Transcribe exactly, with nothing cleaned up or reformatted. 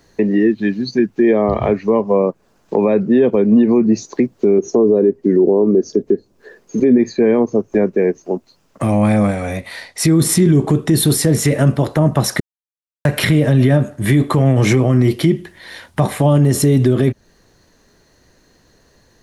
J'ai juste été un, un joueur, euh, on va dire, niveau district euh, sans aller plus loin, mais c'était, c'était une expérience assez intéressante. Ah ouais, ouais, ouais. C'est aussi le côté social, c'est important parce que ça crée un lien, vu qu'on joue en équipe. Parfois, on essaye de ré-